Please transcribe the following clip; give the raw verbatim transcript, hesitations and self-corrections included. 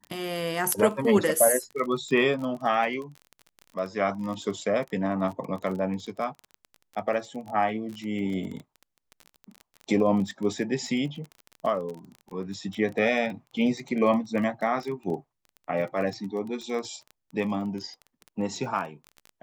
é, as Exatamente, procuras. Aparece para você num raio, baseado no seu C E P, né, na localidade onde você está, aparece um raio de quilômetros que você decide. Ó, eu vou decidir até quinze quilômetros da minha casa, eu vou. Aí aparecem todas as demandas nesse raio.